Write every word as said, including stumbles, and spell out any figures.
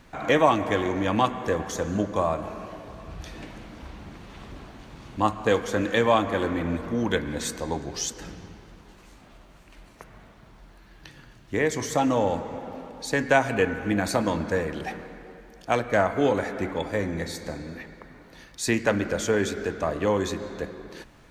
Evankeliumia Matteuksen mukaan. Matteuksen evankeliumin kuudennesta luvusta. Jeesus sanoo, sen tähden minä sanon teille, älkää huolehtiko hengestänne, siitä mitä söisitte tai joisitte,